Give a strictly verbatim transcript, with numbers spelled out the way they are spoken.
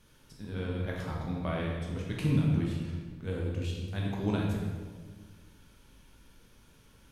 äh, Erkrankungen bei zum Beispiel Kindern durch, äh, durch eine Corona-Infektion.